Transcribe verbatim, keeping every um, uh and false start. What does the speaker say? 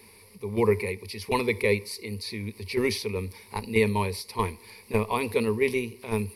the Water Gate, which is one of the gates into the Jerusalem at Nehemiah's time. Now, I'm going to really um,